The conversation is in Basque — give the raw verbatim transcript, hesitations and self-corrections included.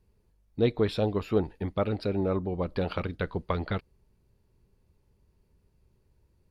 Nahikoa izango zuen enparrantzaren albo batean jarritako pankart